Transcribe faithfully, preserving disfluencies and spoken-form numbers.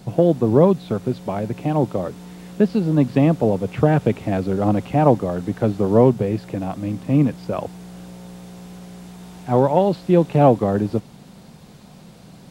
to hold the road surface by the cattle guard. This is an example of a traffic hazard on a cattle guard because the road base cannot maintain itself. Our all-steel cattle guard is a